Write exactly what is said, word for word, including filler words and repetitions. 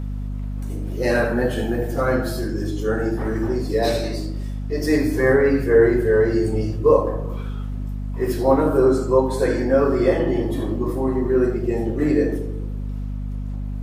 And I've mentioned many times through this journey through Ecclesiastes, it's a very, very, very unique book. It's one of those books that you know the ending to before you really begin to read it.